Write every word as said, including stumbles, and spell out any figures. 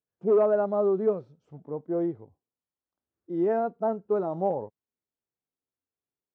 pudo haber amado Dios, su propio Hijo. Y era tanto el amor